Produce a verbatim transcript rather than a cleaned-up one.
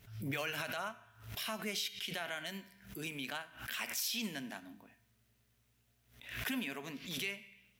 멸하다, 파괴시키다라는 의미가 같이 있는다는 거예요. 그럼 여러분, 이게